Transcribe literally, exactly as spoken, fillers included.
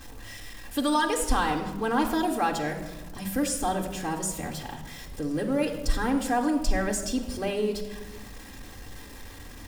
For the longest time, when I thought of Roger, I first thought of Travis Verta, the liberate time-traveling terrorist he played